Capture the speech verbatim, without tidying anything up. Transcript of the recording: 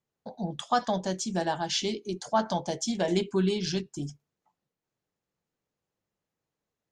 en trois tentatives à l'arraché et trois tentatives à l'épaulé-jeté.